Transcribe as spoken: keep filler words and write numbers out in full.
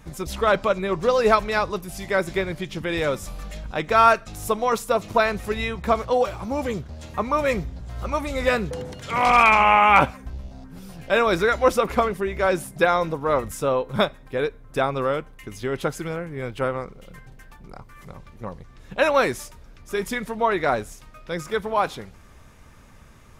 and subscribe button. It would really help me out. Love to see you guys again in future videos. I got some more stuff planned for you coming. Oh, wait, I'm moving. I'm moving. I'm moving again. Ah! Anyways, I got more stuff coming for you guys down the road. So, get it? Down the road? Because you're a Truck Simulator? You're gonna drive on? No, no, ignore me. Anyways, stay tuned for more, you guys. Thanks again for watching.